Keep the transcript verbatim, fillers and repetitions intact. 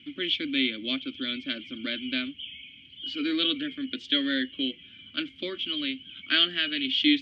I'm pretty sure the uh, Watch of Thrones had some red in them. So they're a little different, but still very cool. Unfortunately, I don't have any shoes